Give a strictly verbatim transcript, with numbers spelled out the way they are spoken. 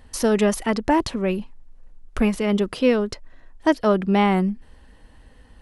Soldiers at the battery. Prince Andrew killed that old man.